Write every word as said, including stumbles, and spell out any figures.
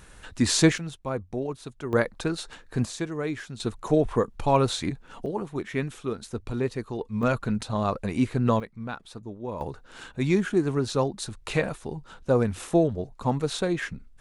Decisions by boards of directors, considerations of corporate policy, all of which influence the political, mercantile, and economic maps of the world, are usually the results of careful, though informal, conversation.